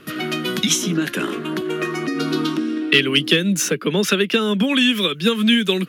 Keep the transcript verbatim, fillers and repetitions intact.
Ici Matin. Et le week-end, ça commence avec un bon livre. Bienvenue dans le